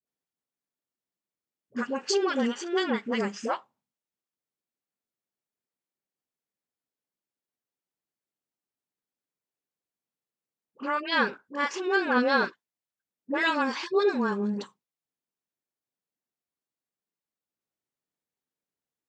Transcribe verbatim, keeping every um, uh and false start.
과거 친구 중에 생각나는 애가 있어? 그러면 나 생각나면 연락을 해 보는 거야 먼저.